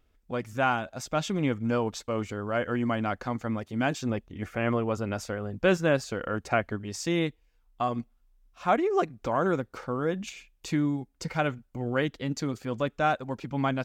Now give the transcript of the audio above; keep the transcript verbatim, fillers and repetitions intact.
like that, especially when you have no exposure, right? Or you might not come from, like you mentioned, like your family wasn't necessarily in business or, or tech or V C. Um, how do you like garner the courage to to kind of break into a field like that where people might not